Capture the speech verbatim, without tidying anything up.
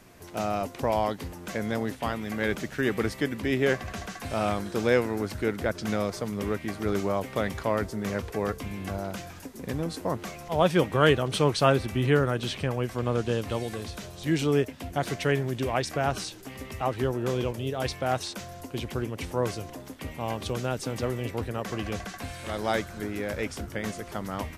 uh, Prague, and then we finally made it to Korea. But it's good to be here. Um, the layover was good. Got to know some of the rookies really well, playing cards in the airport, and, uh, and it was fun. Oh, I feel great. I'm so excited to be here, and I just can't wait for another day of double days. Usually after training we do ice baths. Out here we really don't need ice baths because you're pretty much frozen. Um, so in that sense, everything's working out pretty good. I like the uh, aches and pains that come out.